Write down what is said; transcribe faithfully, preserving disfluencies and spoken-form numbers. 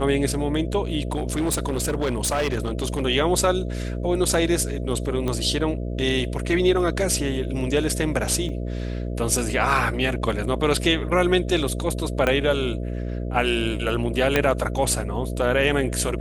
había en ese momento, y fuimos a conocer Buenos Aires, ¿no? Entonces cuando llegamos al, a Buenos Aires, eh, nos, pero nos dijeron, eh, ¿por qué vinieron acá si el mundial está en Brasil? Entonces dije, ah, miércoles, ¿no? Pero es que realmente los costos para ir al, al, al mundial era otra cosa, ¿no? Eran